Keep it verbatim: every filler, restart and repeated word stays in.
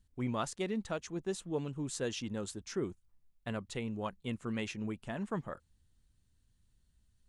We must get in touch with this woman who says she knows the truth and obtain what information we can from her.